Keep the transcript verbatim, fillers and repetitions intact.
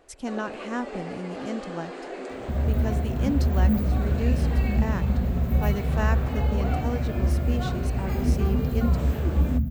This cannot happen in the intellect, because the intellect is reduced to act by the fact that the intelligible species are received into it.